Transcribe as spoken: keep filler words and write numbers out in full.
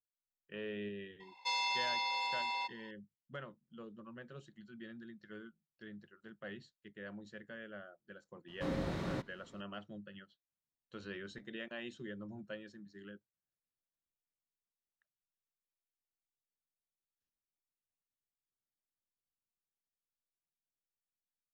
eh, que, que, eh, bueno, los- normalmente los ciclistas vienen del interior, del interior del país, que queda muy cerca de la, de las cordilleras, de la, de la zona más montañosa. Entonces ellos se crían ahí subiendo montañas en bicicleta.